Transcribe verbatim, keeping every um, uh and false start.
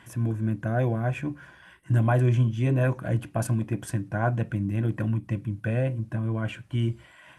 se movimentar, eu acho. Ainda mais hoje em dia, né? A gente passa muito tempo sentado, dependendo, ou então muito tempo em pé. Então, eu acho que